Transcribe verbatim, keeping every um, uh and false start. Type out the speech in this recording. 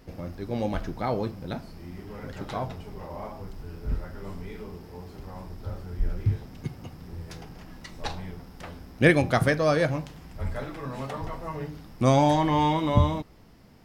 Estoy como machucado hoy, ¿verdad? Sí, por el machucado. Mucho trabajo, este, de verdad que lo admiro, todo ese trabajo que usted hace día a día. Eh, lo admiro. Mire, con café todavía, Juan. Alcalde, pero no me trajo café a mí. No, no, no.